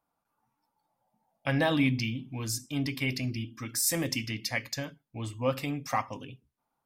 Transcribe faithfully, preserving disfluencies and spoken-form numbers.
An L E D was indicating the proximity detector was working properly.